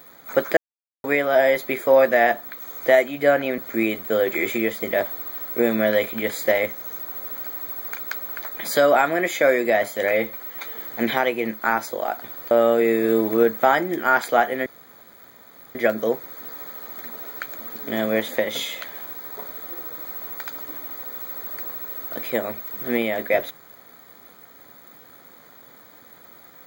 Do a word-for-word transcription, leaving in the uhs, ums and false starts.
But then I realized before that, that you don't even breed villagers, you just need a room where they can just stay. So I'm going to show you guys today on how to get an ocelot. So you would find an ocelot in a jungle. Now where's fish? I'll kill him. Let me uh, grab some.